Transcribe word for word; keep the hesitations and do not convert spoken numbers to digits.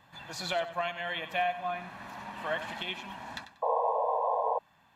This is our primary attack line for extrication.